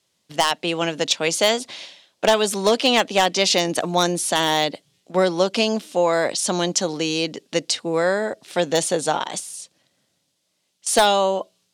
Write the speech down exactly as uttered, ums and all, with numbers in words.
that be one of the choices. But I was looking at the auditions, and one said, we're looking for someone to lead the tour for This Is Us. So